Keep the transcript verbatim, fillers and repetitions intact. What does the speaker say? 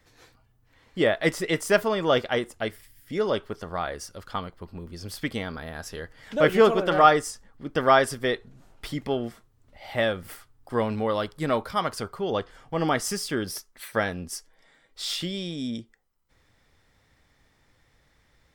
Yeah, it's it's definitely like I I feel like with the rise of comic book movies, I'm speaking on my ass here, no, but I feel like totally with the right. rise with the rise of it, people have grown more like, you know, comics are cool. Like one of my sister's friends, she